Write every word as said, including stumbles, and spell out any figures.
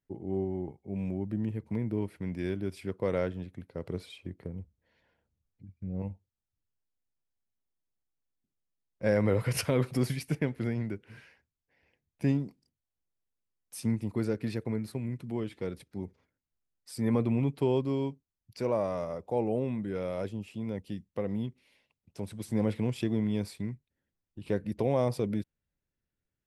O, o Mubi me recomendou o filme dele, eu tive a coragem de clicar pra assistir, cara. Não. É o melhor catálogo de todos os tempos ainda. Tem, sim, tem coisas que eles recomendam que são muito boas, cara. Tipo, cinema do mundo todo, sei lá, Colômbia, Argentina, que pra mim são tipo cinemas que não chegam em mim assim. E que estão lá, sabe?